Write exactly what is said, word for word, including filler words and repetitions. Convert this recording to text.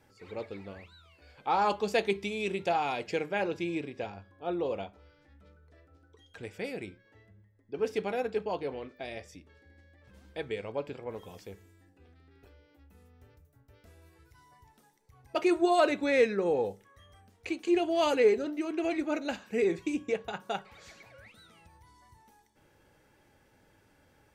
Assicurato il no. Ah, cos'è che ti irrita? Il cervello ti irrita. Allora. Clefairy? Dovresti parlare ai tuoi Pokémon. Eh, sì. È vero, a volte trovano cose. Ma che vuole quello? Chi, chi lo vuole? Non, non ne voglio parlare, via!